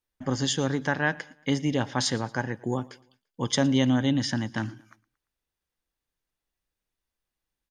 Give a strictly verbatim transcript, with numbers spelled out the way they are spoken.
Baina prozesu herritarrak ez dira fase bakarrekoak, Otxandianoaren esanetan.